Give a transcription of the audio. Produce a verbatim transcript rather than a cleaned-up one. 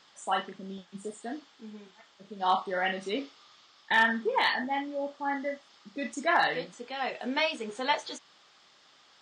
psychic immune system, mm-hmm. looking after your energy. And yeah, and then you're kind of good to go. Good to go. Amazing. So let's just